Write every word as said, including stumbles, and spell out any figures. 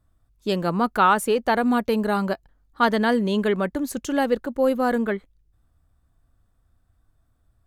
எங்கம்மா காசே தரமாட்டேங்கறாங்க, அதனால் நீங்கள் மட்டும் சுற்றுலாவிற்கு போய் வாருங்கள்.